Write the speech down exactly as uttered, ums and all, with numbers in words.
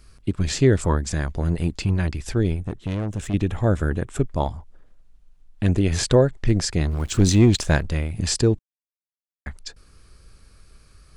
It was here, for example, in eighteen ninety-three that Yale defeated Harvard at football. And the historic pigskin which was used that day is still correct.